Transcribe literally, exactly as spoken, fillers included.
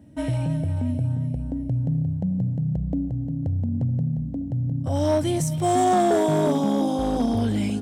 All this falling